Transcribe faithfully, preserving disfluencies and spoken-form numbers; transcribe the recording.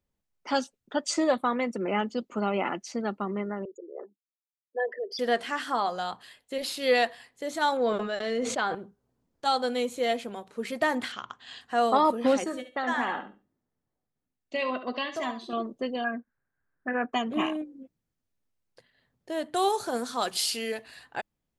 他他吃的方面怎么样？就葡萄牙吃的方面那里怎么样？那可吃的太好了，就是就像我们想到的那些什么葡式蛋挞，还有哦，葡式海鲜不是蛋挞，饭，对，我我刚想说这个那个蛋挞，嗯，对，都很好吃。